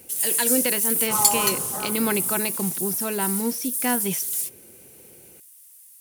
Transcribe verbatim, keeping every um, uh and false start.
Algo interesante es que Ennio Morricone compuso la música de